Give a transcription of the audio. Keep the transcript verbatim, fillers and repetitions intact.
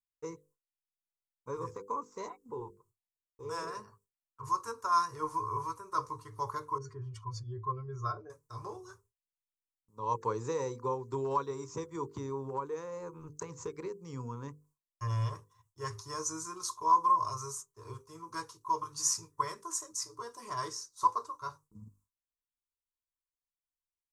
Mas você consegue, bobo. Né? Eu vou tentar, eu vou, eu vou tentar, porque qualquer coisa que a gente conseguir economizar, né? Tá bom, né? Não, pois é, igual do óleo aí, você viu que o óleo é, não tem segredo nenhum, né? É. E aqui às vezes eles cobram, às vezes eu tenho lugar que cobra de cinquenta a cento e cinquenta reais só pra trocar.